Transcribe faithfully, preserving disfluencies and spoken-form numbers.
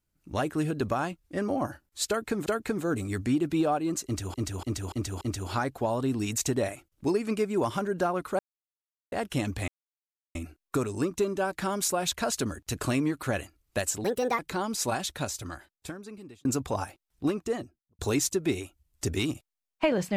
likelihood to buy, and more. Start, con- start converting your B two B audience into, into, into, into, into high-quality leads today. We'll even give you a one hundred dollars credit ad campaign. Go to linkedin.com slash customer to claim your credit. That's linkedin.com slash customer. Terms and conditions apply. LinkedIn, place to be, to be. Hey, listeners.